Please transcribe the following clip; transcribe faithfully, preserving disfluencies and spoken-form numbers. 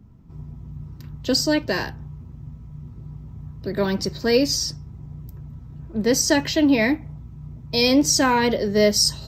Just like that. We're going to place this section here inside this